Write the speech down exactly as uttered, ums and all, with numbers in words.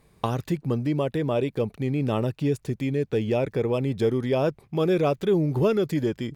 આર્થિક મંદી માટે મારી કંપનીની નાણાકીય સ્થિતિને તૈયાર કરવાની જરૂરિયાત મને રાત્રે ઊંઘવા નથી દેતી.